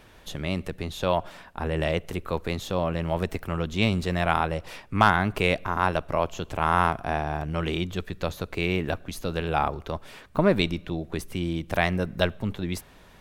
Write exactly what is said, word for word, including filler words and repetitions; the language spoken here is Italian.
penso all'elettrico, penso alle nuove tecnologie in generale, ma anche all'approccio tra eh, noleggio piuttosto che l'acquisto dell'auto. Come vedi tu questi trend dal punto di vista